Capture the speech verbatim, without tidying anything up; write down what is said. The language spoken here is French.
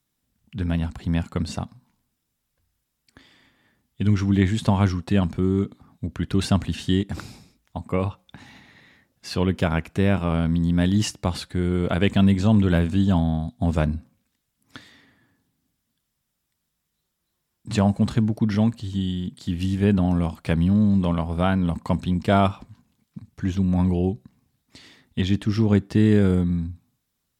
de manière primaire comme ça. Et donc je voulais juste en rajouter un peu, ou plutôt simplifier encore, sur le caractère minimaliste, parce que avec un exemple de la vie en, en van. J'ai rencontré beaucoup de gens qui, qui vivaient dans leur camion, dans leur van, leur camping-car, plus ou moins gros. Et j'ai toujours été euh,